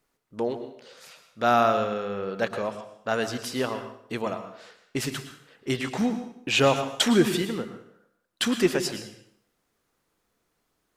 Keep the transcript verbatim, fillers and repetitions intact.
Bon, bah euh, d'accord, bah vas-y tire, et voilà. Et c'est tout. Et du coup, genre tout le film, tout est facile.